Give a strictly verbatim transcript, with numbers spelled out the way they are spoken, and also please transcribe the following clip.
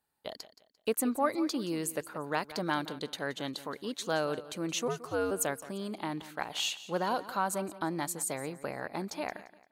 It's important to use the correct amount of detergent for each load to ensure clothes are clean and fresh without causing unnecessary wear and tear.